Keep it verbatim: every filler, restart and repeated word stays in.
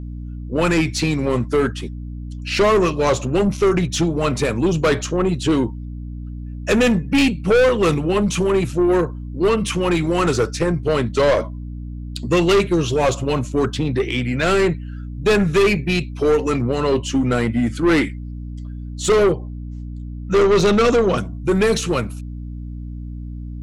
one eighteen, one thirteen. Charlotte lost one thirty-two, one ten, lose by twenty-two, and then beat Portland one twenty-four, one twenty-one as a ten-point dog. The Lakers lost one fourteen to eighty-nine, then they beat Portland one oh two, ninety-three. So there was another one, the next one,